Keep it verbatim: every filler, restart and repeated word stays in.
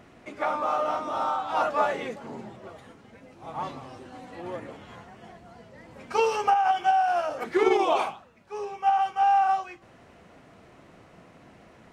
Kama lama abaiku. Ama. Kumama. Kua.